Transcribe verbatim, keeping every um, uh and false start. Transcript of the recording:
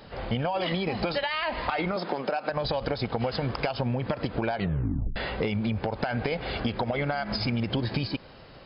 y no va a venir. Entonces ahí nos contrata a nosotros, y como es un caso muy particular e importante, y como hay una similitud física